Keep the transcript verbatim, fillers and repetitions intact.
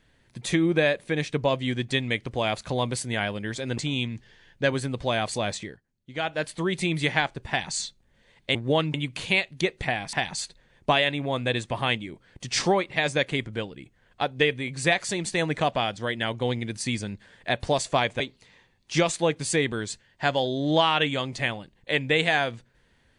The two that finished above you that didn't make the playoffs, Columbus and the Islanders, and the team that was in the playoffs last year. You got that's three teams you have to pass. And one you can't get past, passed by anyone that is behind you. Detroit has that capability. Uh, they have the exact same Stanley Cup odds right now going into the season at plus five. Just like the Sabres, have a lot of young talent. And they have